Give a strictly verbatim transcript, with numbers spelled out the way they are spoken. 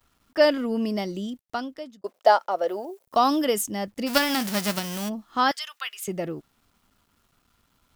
Locker ರೂಮಿನಲ್ಲಿ ಪಂಕಜ್ ಗುಪ್ತಾ ಅವರು ಕಾಂಗ್ರೆಸ್‌ನ ತ್ರಿವರ್ಣ ಧ್ವಜವನ್ನು ಹಾಜರುಪಡಿಸಿದರು.